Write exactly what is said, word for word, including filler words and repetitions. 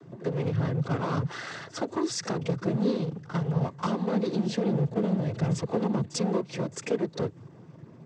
に入るから、そこしか逆にあのあんまり印象に残らないから、そこのマッチングを気をつけると